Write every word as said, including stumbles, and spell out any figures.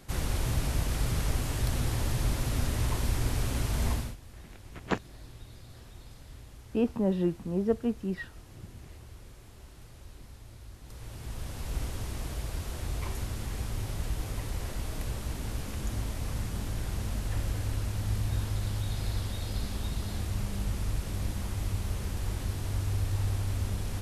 Песня «Жить не запретишь».